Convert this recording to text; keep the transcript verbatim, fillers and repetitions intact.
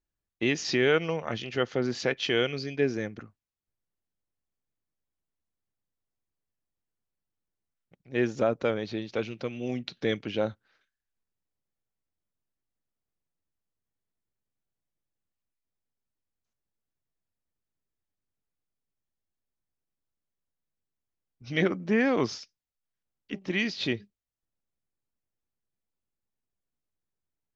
Esse ano a gente vai fazer sete anos em dezembro. Exatamente, a gente tá junto há muito tempo já. Meu Deus, que triste.